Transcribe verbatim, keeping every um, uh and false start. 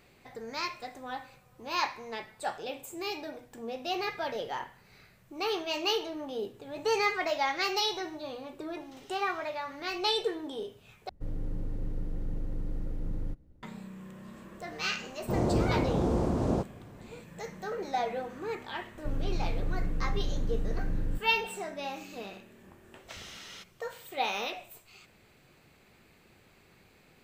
तो मैं तो तुम्हारा मैं अपना चॉकलेट्स नहीं दूंगी, तुम्हें देना पड़ेगा। नहीं मैं नहीं दूंगी, तुम्हें देना पड़ेगा। मैं नहीं दूंगी, तुम्हें देना पड़ेगा। मैं नहीं दूंगी। तो, तो मैं इन्हें समझा रही हूँ, तो तुम लड़ो मत और तुम भी लड़ो मत। अभी ये दोनों फ्रेंड्स हो गए हैं। तो फ्रेंड्स